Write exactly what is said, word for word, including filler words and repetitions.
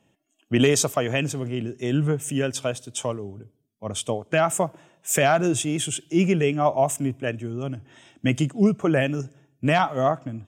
Vi læser fra Johannes evangeliet elleve, fireoghalvtreds til tolv otte, hvor der står: Derfor færdedes Jesus ikke længere offentligt blandt jøderne, men gik ud på landet nær ørkenen